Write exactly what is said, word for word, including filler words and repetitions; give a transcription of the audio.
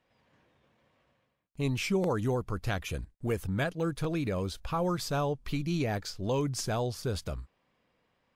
Ensure your protection with Mettler Toledo's PowerCell P D X load cell system.